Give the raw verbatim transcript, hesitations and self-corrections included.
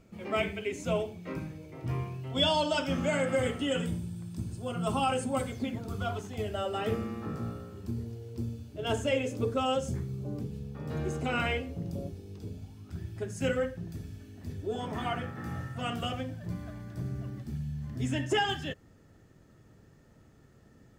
and rightfully so. We all love him very, very dearly. He's one of the hardest working people we've ever seen in our life. And I say this because he's kind, considerate, warm-hearted, fun-loving. He's intelligent.